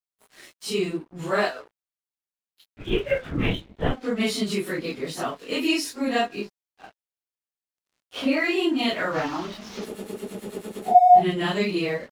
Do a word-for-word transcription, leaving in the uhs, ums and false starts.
to grow. Give your permission. The permission to forgive yourself. If you screwed up, you screwed up. Carrying it around in another year